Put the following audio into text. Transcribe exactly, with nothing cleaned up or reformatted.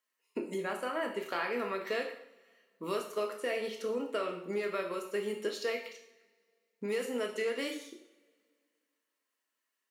Ich weiß auch nicht, die Frage haben wir gekriegt, was tragt sie eigentlich drunter und mir bei was dahinter steckt. Wir sind natürlich